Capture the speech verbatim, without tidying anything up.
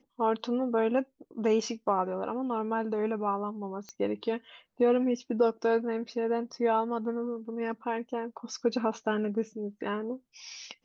Hortumu böyle değişik bağlıyorlar ama normalde öyle bağlanmaması gerekiyor. Diyorum hiçbir doktordan, hemşireden tüy almadınız mı bunu yaparken? Koskoca hastanedesiniz yani.